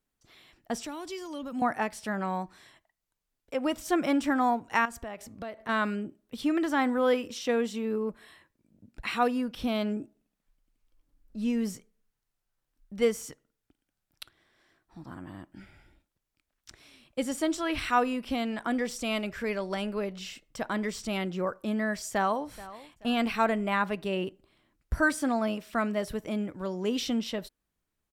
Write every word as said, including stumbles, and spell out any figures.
Astrology is a little bit more external with some internal aspects, but um, human design really shows you how you can use this. Hold on a minute. It's essentially how you can understand and create a language to understand your inner self, self. and how to navigate personally from this within relationships.